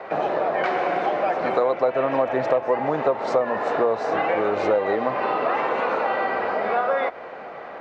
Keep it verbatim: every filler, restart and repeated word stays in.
Então o atleta Nuno Martins está a pôr muita pressão no pescoço de José Lima.